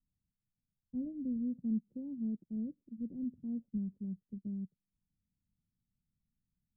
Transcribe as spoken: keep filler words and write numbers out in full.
Allen Besuchern vor Halb elf wird ein Preisnachlass gewährt.